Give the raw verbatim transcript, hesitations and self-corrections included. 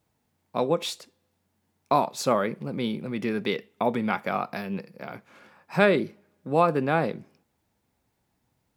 I watched... Oh, sorry, let me let me do the bit. I'll be Macca and, you know, hey, why the name?